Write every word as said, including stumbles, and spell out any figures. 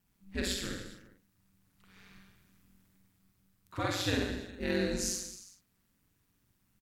history. Question is,